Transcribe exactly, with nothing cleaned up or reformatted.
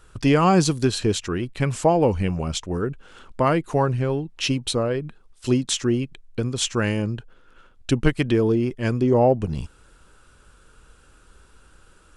The eyes of this history can follow him westward, by Cornhill, Cheapside, Fleet Street, and the Strand, to Piccadilly and the Albany.